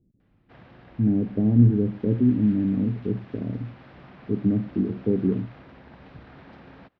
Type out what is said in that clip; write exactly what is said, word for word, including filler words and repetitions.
My palms were sweaty and my mouth was dry. It must be a phobia.